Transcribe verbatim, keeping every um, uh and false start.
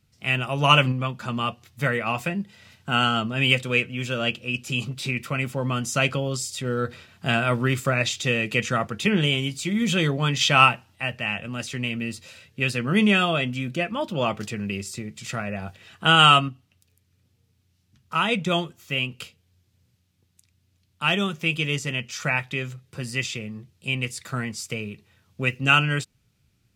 and a lot of them won't come up very often. Um, I mean, you have to wait usually like eighteen to twenty-four month cycles to uh, a refresh to get your opportunity. And it's usually your one shot at that, unless your name is Jose Mourinho and you get multiple opportunities to, to try it out. Um, I don't think, I don't think it is an attractive position in its current state with not under